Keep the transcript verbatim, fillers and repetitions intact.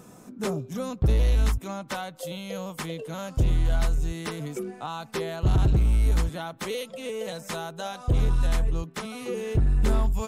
Juntei os contatinhos, ficante Aziz. Aquela ali eu já peguei, essa daqui até bloqueei. Não foi